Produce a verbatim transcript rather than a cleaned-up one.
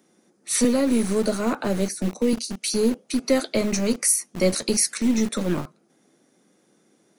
Cela lui vaudra avec son coéquipier Peter Hendricks d'être exclu du tournoi.